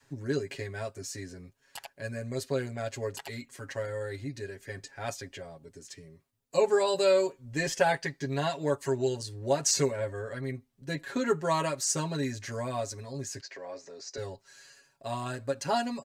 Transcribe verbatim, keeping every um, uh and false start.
really came out this season. And then Most Player of the Match awards, eight for Traore. He did a fantastic job with his team. Overall, though, this tactic did not work for Wolves whatsoever. I mean, they could have brought up some of these draws. I mean, only six draws, though, still. Uh, but Tottenham